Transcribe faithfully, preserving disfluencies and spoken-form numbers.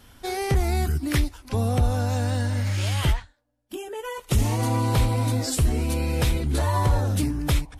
Britney, boy. Yeah. Give me that can't sleep love. Give me